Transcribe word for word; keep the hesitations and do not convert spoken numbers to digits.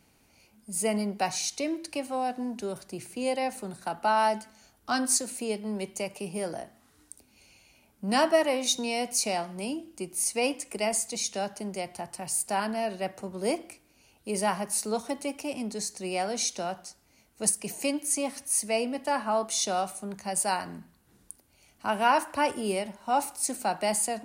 sind bestimmt geworden durch die Führer von Chabad anzuführen mit der Kehille. Naberezhnye Chelny, die zweitgrößte Stadt in der Tatarstaner Republik, ist eine herzluchtige industrielle Stadt, was befindet sich zwei mit der halben Schar von Kasan. Harav Pair hofft zu verbessern